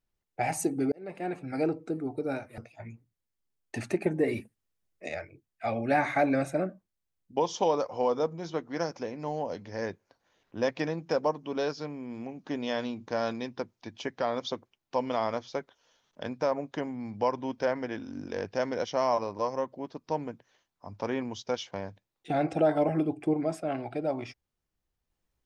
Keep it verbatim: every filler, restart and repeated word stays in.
بحس بما انك يعني في المجال الطبي وكده، يعني تفتكر ده ايه يعني، او لها حل مثلا؟ بص، هو ده هو ده بنسبة كبيرة هتلاقي ان هو اجهاد. لكن انت برضو لازم، ممكن يعني كان انت بتتشك على نفسك، تطمن على نفسك. انت ممكن برضو تعمل ال... تعمل اشعة على ظهرك وتطمن عن طريق المستشفى يعني. يعني انت رايك اروح لدكتور مثلا وكده ويش؟